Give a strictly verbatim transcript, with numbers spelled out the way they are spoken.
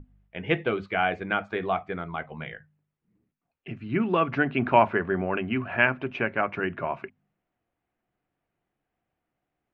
and hit those guys and not stay locked in on Michael Mayer. If you love drinking coffee every morning, you have to check out Trade Coffee.